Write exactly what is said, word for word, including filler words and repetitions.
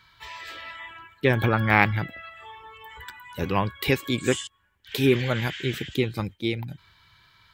แกนพลังงานครับเดี๋ยวลองเทสอีกสักเกมก่อนครับอีกสักเกมสองเกมครับ